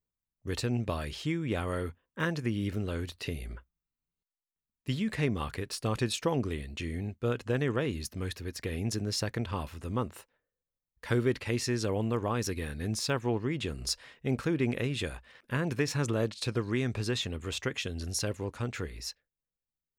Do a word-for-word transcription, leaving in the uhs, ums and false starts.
Written by Hugh Yarrow and the Evenlode team. The U K market started strongly in June, but then erased most of its gains in the second half of the month. COVID cases are on the rise again in several regions, including Asia, and this has led to the reimposition of restrictions in several countries.